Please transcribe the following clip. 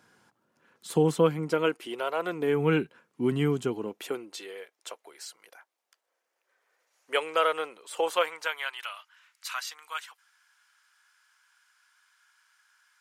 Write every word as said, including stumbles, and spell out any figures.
소서 행장을 비난하는 내용을 은유적으로 편지에 적고 있습니다. 명나라는 소서 행장이 아니라 자신과 협